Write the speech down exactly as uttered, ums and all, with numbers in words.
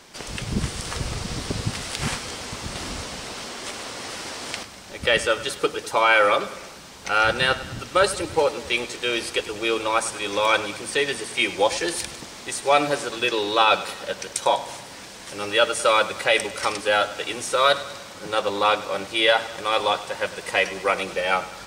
Okay, so I've just put the tyre on. Uh, now the most important thing to do is get the wheel nicely aligned. You can see there's a few washers. This one has a little lug at the top, and on the other side the cable comes out the inside, another lug on here, and I like to have the cable running down.